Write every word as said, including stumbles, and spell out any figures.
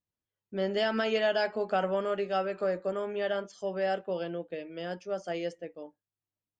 Mende amaierarako karbonorik gabeko ekonomiarantz jo beharko genuke, mehatxua saihesteko.